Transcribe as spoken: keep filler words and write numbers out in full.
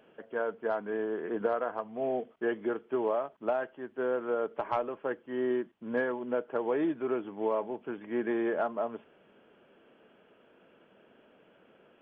كانت يعني إدارة همو يقرتوا لكن تحالفك نو نتوي درز بوا بو فزجيري أم أم